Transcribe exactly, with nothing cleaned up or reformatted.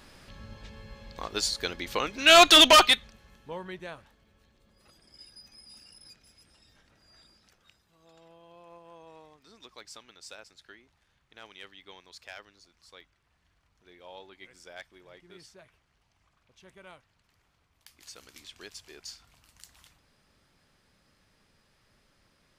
Oh, this is gonna be fun. No, to the bucket! Lower me down. Oh, doesn't it look like something in Assassin's Creed? You know, whenever you go in those caverns, it's like they all look exactly like this. Give me a sec. I'll check it out. Get some of these Ritz bits.